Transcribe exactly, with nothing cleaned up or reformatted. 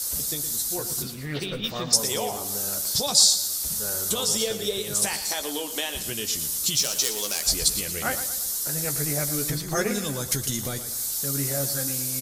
thing for the sport because K D can stay off. Plus, does the N B A in fact have a load management issue? Keyshawn J. Willimax, E S P N Radio. All right. I think I'm pretty happy with his party. An electric e-bike. Nobody has any